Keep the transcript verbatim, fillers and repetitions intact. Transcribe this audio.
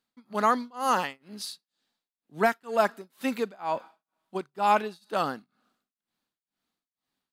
when our minds recollect and think about what God has done,